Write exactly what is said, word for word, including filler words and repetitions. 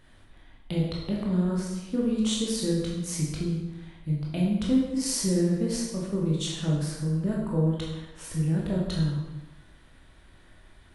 And at last he reached a certain city, and entered the service of a rich householder called Sthuladatta.